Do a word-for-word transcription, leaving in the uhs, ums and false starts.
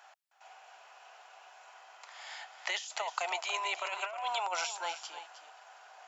Ты что, комедийные программы не можешь найти?